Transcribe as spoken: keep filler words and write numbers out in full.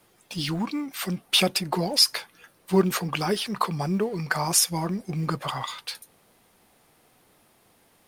Die Juden von Pjatigorsk wurden vom gleichen Kommando im Gaswagen umgebracht.